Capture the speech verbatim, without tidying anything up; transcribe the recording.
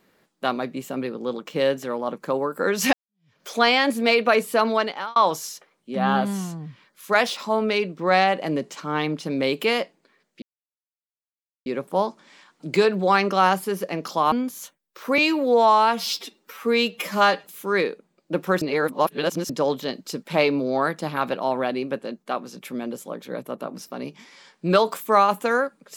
That might be somebody with little kids or a lot of coworkers. Plans made by someone else. Yes. Mm. Fresh homemade bread and the time to make it. Beautiful. Good wine glasses and cloths. Pre-washed, pre-cut fruit. The person that's indulgent to pay more to have it all ready, but that, that was a tremendous luxury. I thought that was funny. Milk frother.